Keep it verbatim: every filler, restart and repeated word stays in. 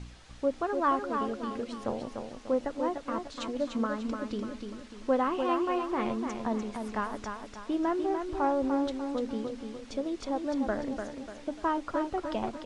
With what alacrity of eager soul, with what aptitude of mind for the deed, would I hang my friend, Undy Scott, the Member of Parliament for the Tillytudlem burghs, if I could but get